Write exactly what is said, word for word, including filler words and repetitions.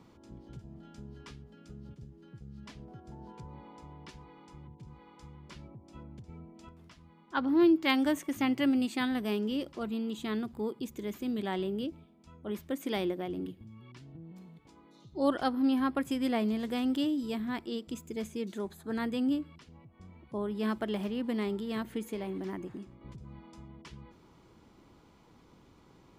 अब हम इन ट्रायंगल्स के सेंटर में निशान लगाएंगे और इन निशानों को इस तरह से मिला लेंगे और इस पर सिलाई लगा लेंगे। और अब हम यहाँ पर सीधी लाइनें लगाएंगे, यहाँ एक इस तरह से ड्रॉप्स बना देंगे और यहाँ पर लहरियाँ बनाएंगे, यहाँ फिर से लाइन बना देंगे।